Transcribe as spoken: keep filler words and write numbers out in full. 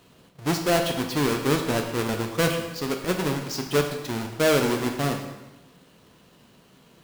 This batch of material goes back for another crushing, so that everything is subjected to an equality of refinement.